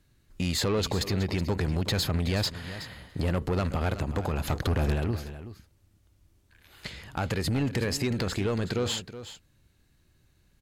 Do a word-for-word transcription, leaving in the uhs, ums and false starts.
Y solo es cuestión de tiempo que muchas familias ya no puedan pagar tampoco la factura de la luz. A tres mil trescientos kilómetros